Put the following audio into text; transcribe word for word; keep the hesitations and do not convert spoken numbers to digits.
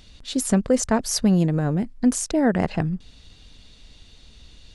She simply stopped swinging a moment and stared at him.